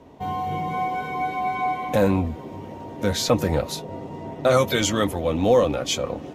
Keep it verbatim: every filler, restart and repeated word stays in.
And there's something else. I hope there's room for one more on that shuttle.